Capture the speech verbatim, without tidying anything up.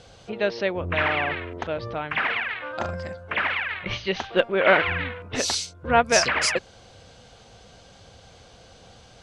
He does say what they are the first time. Oh, okay. It's just that we're... Rabbit...